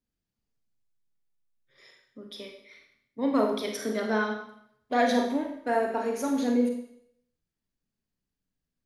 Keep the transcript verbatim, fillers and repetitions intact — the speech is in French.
OK. Bon, bah, OK, très bien. Bah bah, Japon, bah, par exemple, jamais